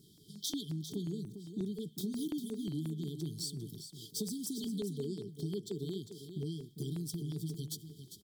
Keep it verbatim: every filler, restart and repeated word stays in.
한편에 우리가 부활을 이야기하지 않습니다. 세상 사람들도 부활절에 뭐 다른 사람들 같이